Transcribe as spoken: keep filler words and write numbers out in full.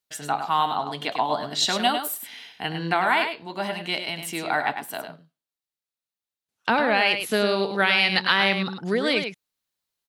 dot com. I'll link it all in the show notes. And all right, we'll go ahead and get into our episode. All right. So Ryan, I'm really